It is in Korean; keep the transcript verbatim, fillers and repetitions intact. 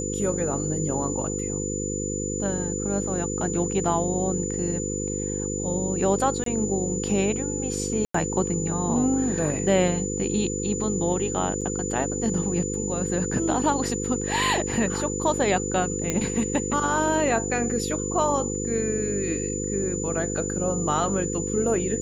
기억에 남는 영화인 것 같아요. 네, 그래서 약간 여기 나온 그 어, 여자 주인공 계륜미 씨가 있거든요. 음, 네. 네, 근데 이 이분 머리가 약간 짧은데 너무 예쁜 거여서 약간 따라하고 싶은 쇼컷에 약간 예. 아, 약간 그 쇼컷 그, 그 뭐랄까 그런 마음을 또 불러일으키는